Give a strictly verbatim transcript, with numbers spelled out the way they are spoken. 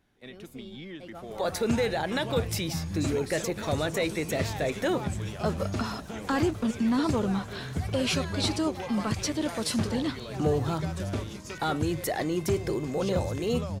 পছন্দের রান্না করছিস, তুই ওর কাছে ক্ষমা চাইতে চাস, তাই তো? আরে না বড়মা, এই সব কিছু তো বাচ্চাদের পছন্দ, তাই না? মৌহা, আমি জানি যে তোর মনে অনেক